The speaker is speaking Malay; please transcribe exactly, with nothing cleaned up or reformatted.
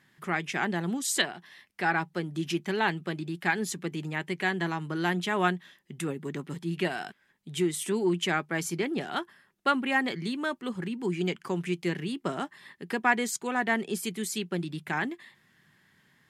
kerajaan dalam usaha ke arah pendigitalan pendidikan seperti dinyatakan dalam Belanjawan dua ribu dua puluh tiga. Justru ujar Presidennya, pemberian lima puluh ribu unit komputer riba kepada sekolah dan institusi pendidikan